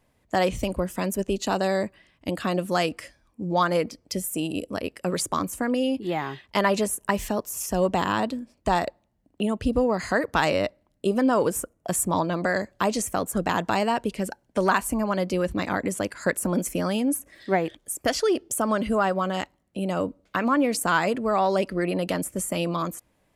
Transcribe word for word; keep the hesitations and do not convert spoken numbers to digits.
that I think were friends with each other and kind of like wanted to see like a response from me. Yeah. And I just, I felt so bad that, you know, people were hurt by it. Even though it was a small number, I just felt so bad by that because the last thing I want to do with my art is like hurt someone's feelings. Right. Especially someone who I want to, you know, I'm on your side. We're all like rooting against the same monster.